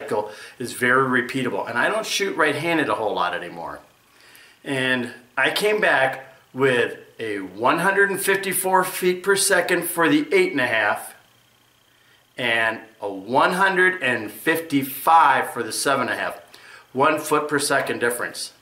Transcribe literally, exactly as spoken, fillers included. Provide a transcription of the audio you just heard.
is very repeatable, and I don't shoot right-handed a whole lot anymore. And I came back with a one hundred fifty-four feet per second for the eight and a half and a one hundred fifty-five for the seven and a half. One foot per second difference.